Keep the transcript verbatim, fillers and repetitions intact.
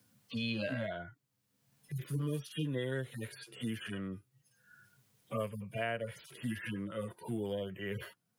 Yeah. yeah. It's the most generic execution of a bad execution of a cool idea.